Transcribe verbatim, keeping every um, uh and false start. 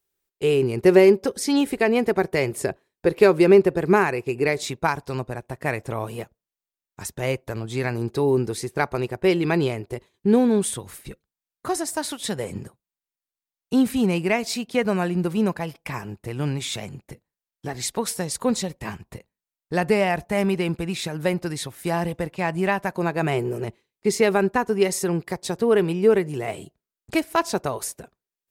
E niente vento significa niente partenza, perché è ovviamente per mare che i greci partono per attaccare Troia. Aspettano, girano in tondo, si strappano i capelli, ma niente, non un soffio. Cosa sta succedendo? Infine i greci chiedono all'indovino Calcante, l'onnisciente. La risposta è sconcertante. La dea Artemide impedisce al vento di soffiare perché è adirata con Agamennone, che si è vantato di essere un cacciatore migliore di lei. Che faccia tosta!